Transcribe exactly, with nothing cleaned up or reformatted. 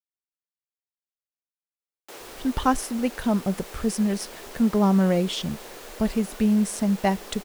Can possibly come of the prisoner's conglomeration, but his being sent back to